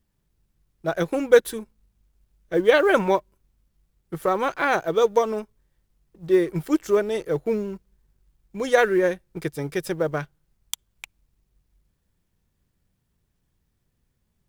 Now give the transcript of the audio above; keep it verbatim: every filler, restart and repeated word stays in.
Na ahum betu, awia remmɔ, mframa a ɛbɛbɔ no de mfuturo ne ahum mu yareɛ nketenkete bɛba.